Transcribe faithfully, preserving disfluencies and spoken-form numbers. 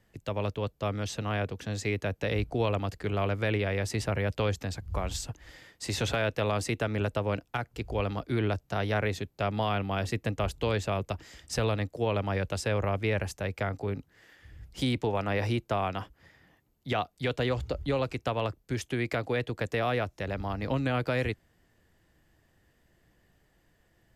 Tavalla tuottaa myös sen ajatuksen siitä, että ei kuolemat kyllä ole veljiä ja sisaria toistensa kanssa. Siis jos ajatellaan sitä, millä tavoin äkkikuolema yllättää, järisyttää maailmaa ja sitten taas toisaalta sellainen kuolema, jota seuraa vierestä ikään kuin hiipuvana ja hitaana ja jota johto, jollakin tavalla pystyy ikään kuin etukäteen ajattelemaan, niin on ne aika eri.